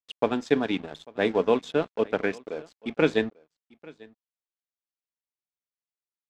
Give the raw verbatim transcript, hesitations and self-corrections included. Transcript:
Poden ser marines, d'aigua dolça o terrestres, i presenten